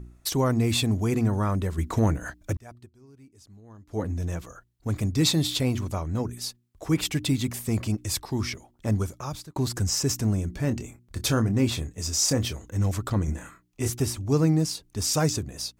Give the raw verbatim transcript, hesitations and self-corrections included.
To our nation waiting around every corner, adaptability is more important than ever. When conditions change without notice, quick strategic thinking is crucial. And with obstacles consistently impending, determination is essential in overcoming them. It's this willingness, decisiveness,